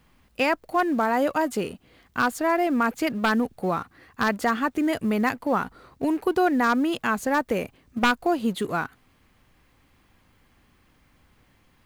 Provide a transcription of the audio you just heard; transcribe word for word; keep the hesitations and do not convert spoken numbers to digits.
ᱮᱯᱹ ᱠᱷᱚᱱ ᱵᱟᱰᱟᱭᱚᱜᱼᱟ ᱡᱮ ᱟᱥᱲᱟᱨᱮ ᱢᱟᱪᱮᱫ ᱵᱟᱹᱱᱩᱜ ᱠᱚᱣᱟ ᱟᱨ ᱡᱟᱦᱟᱸ ᱛᱤᱱᱟᱹᱜ ᱢᱮᱱᱟᱜ ᱠᱚᱣᱟ ᱩᱱᱠᱩ ᱫᱚ ᱱᱟᱹᱢᱤ ᱟᱥᱲᱟᱛᱮ ᱵᱟᱠᱚ ᱦᱤᱡᱩᱜᱼᱟ ᱾